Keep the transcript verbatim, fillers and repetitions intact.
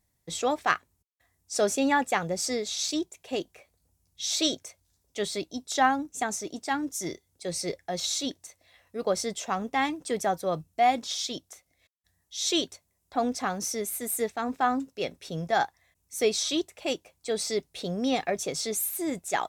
说法。首先要讲的是 sheet cake， sheet 就是一张，像是一张纸，就是 a sheet。如果是床单就叫做 bed sheet。 sheet 通常是四四方方扁平的，所以 sheet cake 就是平面而且是四角